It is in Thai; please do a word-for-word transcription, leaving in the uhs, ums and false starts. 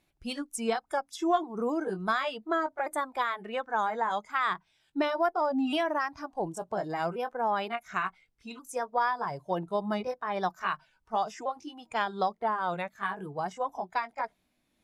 พี่ลูกเจี๊ยบกับช่วงรู้หรือไม่มาประจำการเรียบร้อยแล้วค่ะแม้ว่าตอนนี้ร้านทำผมจะเปิดแล้วเรียบร้อยนะคะพี่ลูกเจี๊ยบว่าหลายคนก็ไม่ได้ไปหรอกค่ะเพราะช่วงที่มีการล็อกดาวน์นะคะหรือว่าช่วงของการกัก